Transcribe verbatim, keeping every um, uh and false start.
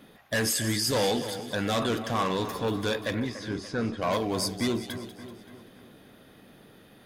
As a result, another tunnel called the Emissary Central was built.